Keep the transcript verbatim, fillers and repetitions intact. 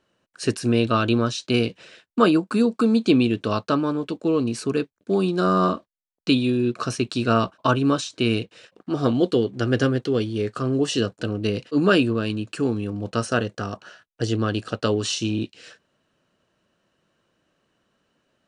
説明がありまして、まあ、よくよく見てみると頭のところにそれっぽいなっていう化石がありまして、まあ、元ダメダメとはいえ看護師だったので、うまい具合に興味を持たされた始まり方をし、